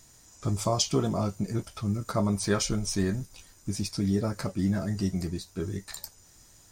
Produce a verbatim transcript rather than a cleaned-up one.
Beim Fahrstuhl im alten Elbtunnel kann man sehr schön sehen, wie sich zu jeder Kabine ein Gegengewicht bewegt.